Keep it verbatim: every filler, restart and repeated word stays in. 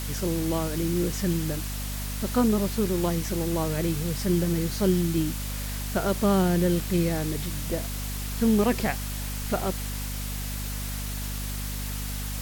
صلى الله عليه وسلم، فقام رسول الله صلى الله عليه وسلم يصلي فأطال القيام جدا، ثم ركع فأطال